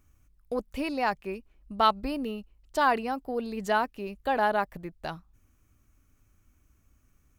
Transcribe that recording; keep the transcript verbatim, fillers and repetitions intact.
ਉੱਥੇ ਲਿਆ ਕੇ ਬਾਬੇ ਨੇ ਝਾੜੀਆਂ ਕੋਲ ਲਿਜਾ ਕੇ ਘੜਾ ਰੱਖ ਦਿੱਤਾ.